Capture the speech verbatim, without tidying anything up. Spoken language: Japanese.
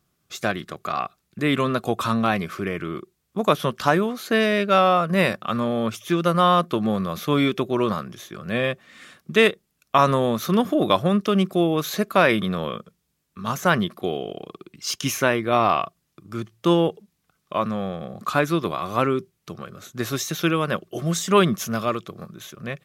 したりとかでいろんなこう考えに触れる。僕はその多様性がねあの必要だなと思うのはそういうところなんですよね。であのその方が本当にこう世界のまさにこう色彩がぐっとあの解像度が上がると思います。でそしてそれはね面白いにつながると思うんですよね。